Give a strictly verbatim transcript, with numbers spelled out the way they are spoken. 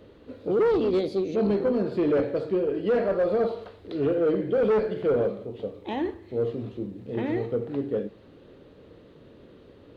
Oui, c'est... Non, mais comment c'est l'air? Parce que hier à Bazas, j'ai eu deux heures différentes pour ça. Hein? Pour la soum-soum. Et hein? Je ne sais plus lequel.